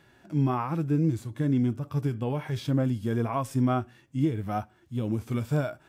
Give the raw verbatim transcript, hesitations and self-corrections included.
مع عدد من سكان منطقة الضواحي الشمالية للعاصمة ييرفا يوم الثلاثاء